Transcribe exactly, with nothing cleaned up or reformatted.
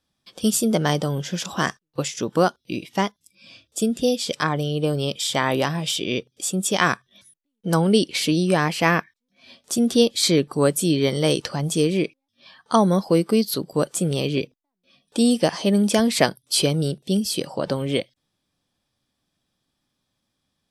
听心的脉动说说话，我是主播雨帆。今天是二零一六年十二月二十日，星期二，农历十一月二十二。今天是国际人类团结日，澳门回归祖国纪念日，第一个黑龙江省全民冰雪活动日。